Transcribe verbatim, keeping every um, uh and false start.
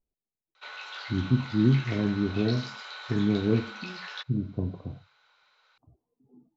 Il est situé à environ au nord-ouest du centre.